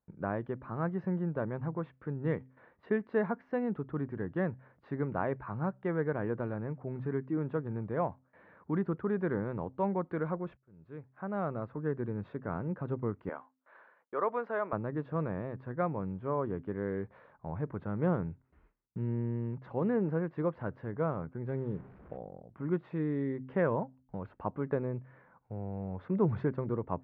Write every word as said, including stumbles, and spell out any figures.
나에게 방학이 생긴다면 하고 싶은 일, 실제 학생인 도토리들에겐 지금 나의 방학 계획을 알려달라는 공지를 띄운 적 있는데요. 우리 도토리들은 어떤 것들을 하고 싶은지 하나하나 소개해드리는 시간 가져볼게요. 여러분 사연 만나기 전에 제가 먼저 얘기를 어, 해보자면 음, 저는 사실 직업 자체가 굉장히 어, 불규칙해요. 어, 바쁠 때는 어, 숨도 못 쉴 정도로 바쁘고